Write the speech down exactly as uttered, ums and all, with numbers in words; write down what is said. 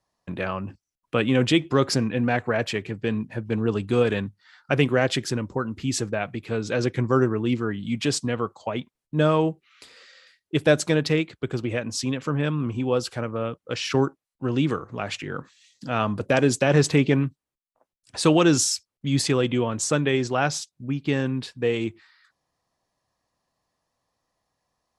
down. But, you know, Jake Brooks and, and Mac Ratchik have been, have been really good. And I think Ratchik's an important piece of that, because as a converted reliever, you just never quite know if that's going to take, because we hadn't seen it from him. He was kind of a, a short reliever last year. Um, but that is, that has taken. So what does U C L A do on Sundays? Last weekend, they